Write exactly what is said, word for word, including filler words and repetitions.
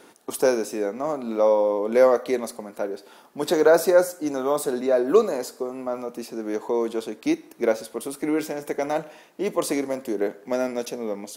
ustedes deciden, ¿no? Lo leo aquí en los comentarios. Muchas gracias y nos vemos el día lunes con más noticias de videojuegos. Yo soy Kit, gracias por suscribirse en este canal y por seguirme en Twitter. Buenas noches, nos vemos.